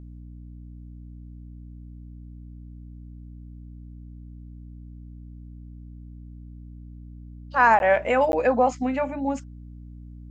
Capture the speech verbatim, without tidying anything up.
Cara, eu, eu gosto muito de ouvir música